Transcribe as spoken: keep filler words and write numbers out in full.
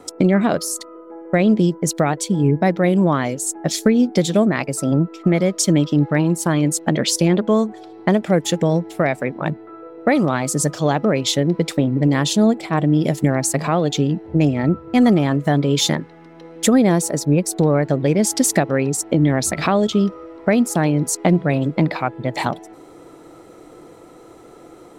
and your host. BrainBeat is brought to you by BrainWise, a free digital magazine committed to making brain science understandable and approachable for everyone. BrainWise is a collaboration between the National Academy of Neuropsychology, NAN, and the NAN Foundation. Join us as we explore the latest discoveries in neuropsychology, brain science, and brain and cognitive health.